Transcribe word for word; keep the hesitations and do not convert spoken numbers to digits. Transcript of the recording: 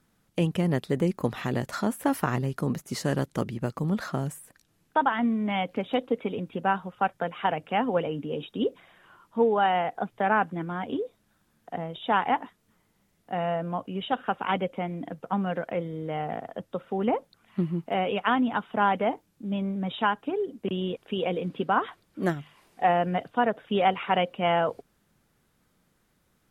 إن كانت لديكم حالات خاصة فعليكم باستشارة طبيبكم الخاص. طبعا تشتت الانتباه وفرط الحركة هو ال إيه دي إتش دي، هو اضطراب نمائي شائع يشخص عادة بعمر الطفولة، يعاني أفراده من مشاكل في الانتباه، نعم، فرط في الحركة